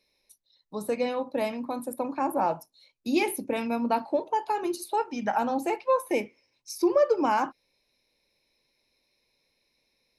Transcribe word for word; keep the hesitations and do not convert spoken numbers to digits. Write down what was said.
Você ganhou o prêmio enquanto vocês estão casados. E esse prêmio vai mudar completamente a sua vida, a não ser que você suma do mar